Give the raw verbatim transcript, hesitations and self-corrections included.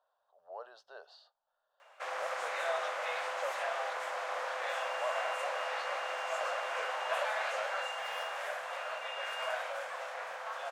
What is this?